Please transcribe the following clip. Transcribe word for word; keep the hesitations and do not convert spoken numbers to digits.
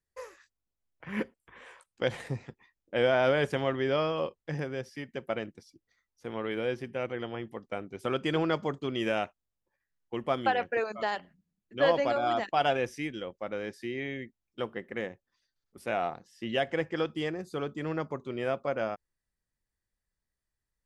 Pero, eh, a ver, se me olvidó eh, decirte paréntesis. Se me olvidó decirte la regla más importante. Solo tienes una oportunidad. Culpa Para mía, culpa preguntar. mía. Solo No, tengo para, una. para decirlo, para decir lo que crees. O sea, si ya crees que lo tienes, solo tienes una oportunidad para